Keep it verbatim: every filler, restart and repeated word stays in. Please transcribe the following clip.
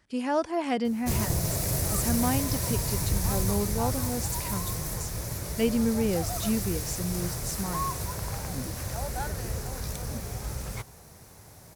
She held her head in her hands as her mind depicted to her Lord Walderhurst's countenance Lady Maria's dubious, amused smile.